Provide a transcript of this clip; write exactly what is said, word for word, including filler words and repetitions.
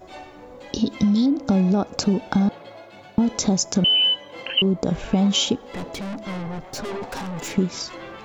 It meant a lot to us, more testament to the friendship between our two countries.